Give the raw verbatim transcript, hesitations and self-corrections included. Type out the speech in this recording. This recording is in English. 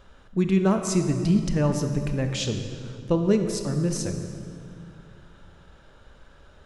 We do not see the details of the connection. The links are missing.